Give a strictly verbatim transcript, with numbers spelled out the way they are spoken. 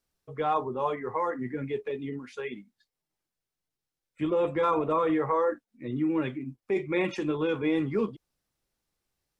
God with all your heart, you're going to get that new Mercedes. If you love God with all your heart and you want a big mansion to live in, you'll get